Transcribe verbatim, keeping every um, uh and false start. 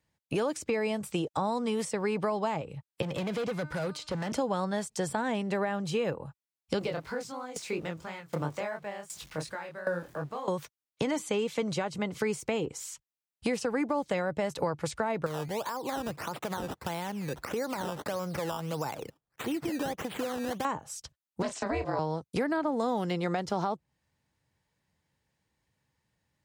You'll experience the all-new Cerebral Way, an innovative approach to mental wellness designed around you. You'll get a personalized treatment plan from a therapist, prescriber, or both in a safe and judgment-free space. Your Cerebral therapist or prescriber will outline a customized plan with clear milestones along the way, so you can get to feeling your best. With Cerebral, you're not alone in your mental health